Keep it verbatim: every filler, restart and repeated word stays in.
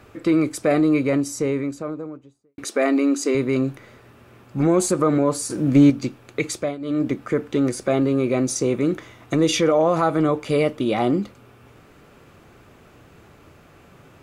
expanding again, saving. Some of them will just say expanding, saving. Most of them will be de expanding, decrypting, expanding again, saving. And they should all have an OK at the end.